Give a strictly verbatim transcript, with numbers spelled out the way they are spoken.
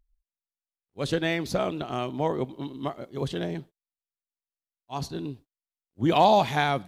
What's your name, son? Uh, More, what's your name? Austin. We all have